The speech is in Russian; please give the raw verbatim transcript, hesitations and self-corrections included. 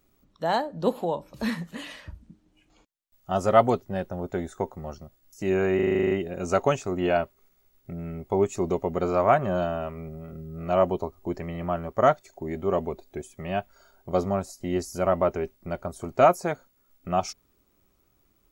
да, духов. А заработать на этом в итоге сколько можно? Закончил я, получил доп. Образование, наработал какую-то минимальную практику и иду работать. То есть у меня возможности есть зарабатывать на консультациях, на